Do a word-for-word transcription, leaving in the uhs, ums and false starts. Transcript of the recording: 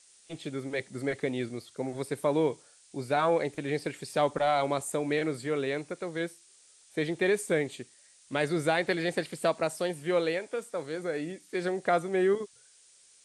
dos, me dos mecanismos. Como você falou, usar a inteligência artificial para uma ação menos violenta talvez seja interessante. Mas usar a inteligência artificial para ações violentas talvez aí seja um caso meio